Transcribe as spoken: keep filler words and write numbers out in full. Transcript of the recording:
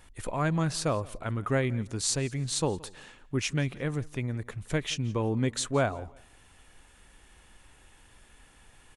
If I myself am a grain of the saving salt, which make everything in the confection bowl mix well,